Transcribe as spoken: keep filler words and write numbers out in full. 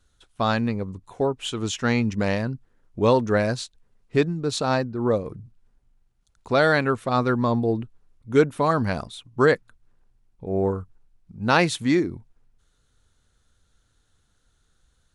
finding of the corpse of a strange man, well-dressed, hidden beside the road. Clara and her father mumbled, "Good farmhouse, brick," or "Nice view."